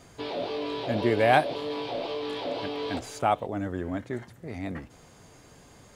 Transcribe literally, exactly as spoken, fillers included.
and do that, and stop it whenever you want to. It's very handy.